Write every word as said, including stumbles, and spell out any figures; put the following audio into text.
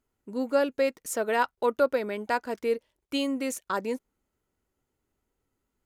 Google pay त सगळ्या auto पेमेंटां खातीर तीन दीस आदींच